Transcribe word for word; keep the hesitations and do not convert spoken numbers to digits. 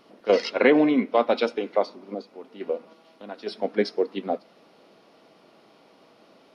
că reunim toată această infrastructură sportivă în acest complex sportiv